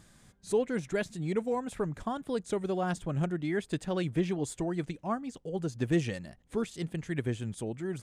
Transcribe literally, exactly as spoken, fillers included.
Soldiers dressed in uniforms from conflicts over the last one hundred years to tell a visual story of the Army's oldest division. first Infantry Division soldiers